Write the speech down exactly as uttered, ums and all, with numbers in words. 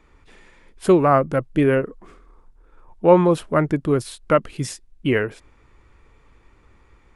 So loud that Peter almost wanted to stop his ears.